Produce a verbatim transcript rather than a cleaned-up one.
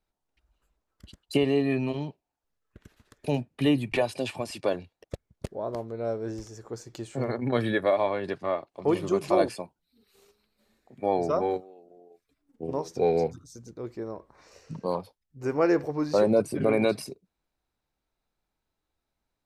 Quel est le nom complet du personnage principal? Ouah, non, mais là, vas-y, c'est quoi ces questions là? Moi, je l'ai pas. En vrai, je l'ai pas. En plus, Oh, je veux pas te faire Jojo! l'accent. C'est Wow, ça? wow, Non, wow, c'était. wow. c'était- c'était- Ok, non. Non. Dis-moi les Dans les propositions, parce notes, que j'ai dans les oublié. notes,